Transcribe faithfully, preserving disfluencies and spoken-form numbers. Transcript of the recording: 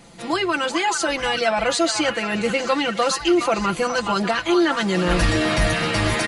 Muy buenos días, soy Noelia Barroso, siete y veinticinco minutos, información de Cuenca en la mañana.